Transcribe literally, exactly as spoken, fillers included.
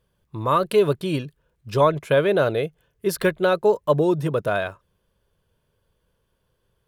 माँ के वकील, जॉन ट्रेवेना ने, इस घटना को अबोध्य बताया.